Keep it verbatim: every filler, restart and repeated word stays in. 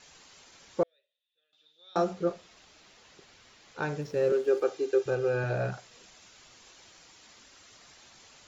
Poi ne aggiungo altro, anche se ero già partito per...